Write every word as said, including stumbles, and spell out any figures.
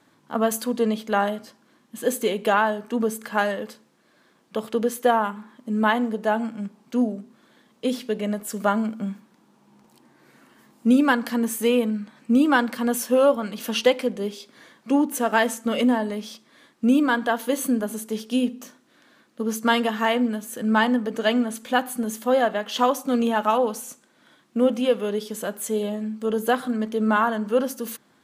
Aber es tut dir nicht leid, es ist dir egal, du bist kalt. Doch du bist da, in meinen Gedanken, du, ich beginne zu wanken. Niemand kann es sehen, niemand kann es hören, ich verstecke dich, du zerreißt nur innerlich. Niemand darf wissen, dass es dich gibt. Du bist mein Geheimnis, in meinem Bedrängnis platzendes Feuerwerk, schaust nur nie heraus. Nur dir würde ich es erzählen, würde Sachen mit dem malen, würdest du